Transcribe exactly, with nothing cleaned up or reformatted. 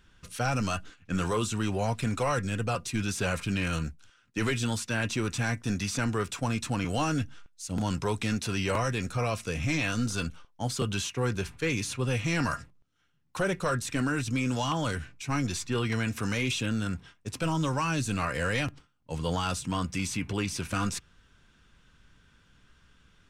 Fatima in the Rosary Walk and Garden at about two this afternoon. The original statue attacked in December of twenty twenty-one. Someone broke into the yard and cut off the hands and also destroyed the face with a hammer. Credit card skimmers, meanwhile, are trying to steal your information, and it's been on the rise in our area. Over the last month, D C police have found